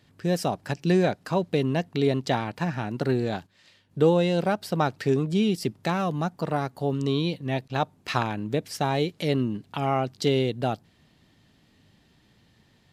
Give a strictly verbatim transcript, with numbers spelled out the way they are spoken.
เพื่อสอบคัดเลือกเข้าเป็นนักเรียนจ่าทหารเรือโดยรับสมัครถึงยี่สิบเก้ามกราคมนี้นะครับผ่านเว็บไซต์ เอ็น อาร์ เจ ดอท